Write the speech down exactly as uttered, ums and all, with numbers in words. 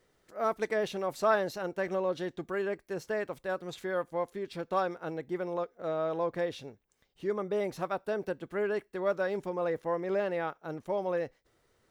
application of science and technology to predict the state of the atmosphere for future time and a given lo uh, location. Human beings have attempted to predict the weather informally for millennia and formally